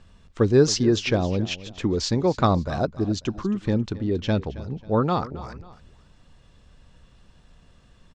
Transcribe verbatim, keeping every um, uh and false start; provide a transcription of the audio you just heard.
For this he is challenged to a single combat that is to prove him to be a gentleman or not one.